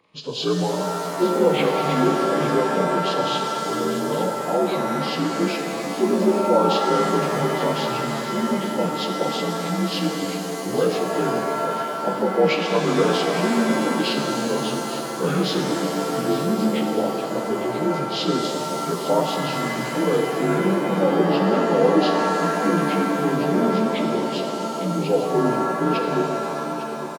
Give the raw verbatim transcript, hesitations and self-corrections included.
Esta semana, o projeto de lei prevê a compensação da União aos municípios por eventuais quebras no exercício do Fundo de Participação dos Municípios, o F P M. A proposta estabelece que o mínimo de segurança é recebido em dois mil e vinte e quatro até dois mil e vinte e seis repasses vindos por F P M com valores menores do que os de dois mil e vinte e dois, que nos apoios do texto do